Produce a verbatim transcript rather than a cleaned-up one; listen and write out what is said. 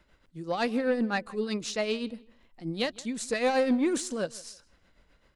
You lie here in my cooling shade, and yet you say I am useless.